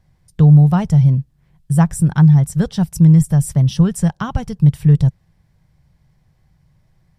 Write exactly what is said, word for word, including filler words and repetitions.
Domo weiterhin. Sachsen-Anhalts Wirtschaftsminister Sven Schulze arbeitet mit Flöter